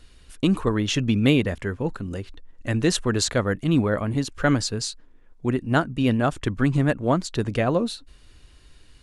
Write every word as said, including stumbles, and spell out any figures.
inquiry should be made after Wolkenlicht, and this were discovered anywhere on his premises, would it not be enough to bring him at once to the gallows?